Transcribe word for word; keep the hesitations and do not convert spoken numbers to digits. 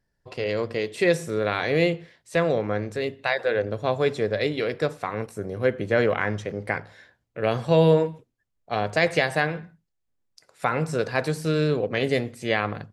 OK OK，确实啦，因为像我们这一代的人的话，会觉得，诶，有一个房子你会比较有安全感，然后呃，再加上房子它就是我们一间家嘛，